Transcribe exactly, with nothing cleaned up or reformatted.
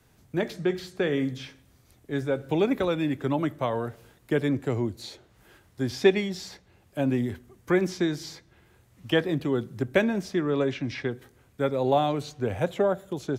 Next big stage is that political and economic power get in cahoots. The cities and the princes get into a dependency relationship that allows the hierarchical system